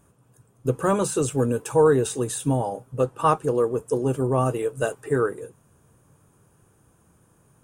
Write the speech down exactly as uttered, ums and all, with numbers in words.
The premises were notoriously small, but popular with the literati of that period.